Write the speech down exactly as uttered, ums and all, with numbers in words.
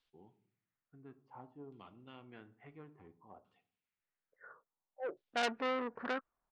근데 자주 만나면 해결될 것 같아. 어, 나도 그럴